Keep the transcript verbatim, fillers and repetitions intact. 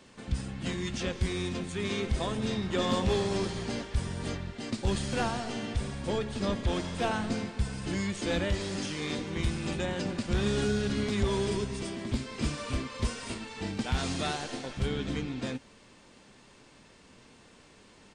Gyűjtse pénzét anyja mód, oszd rá, hogyha fogytál, hű szerencsét, minden földi jót. Rám vár a föld minden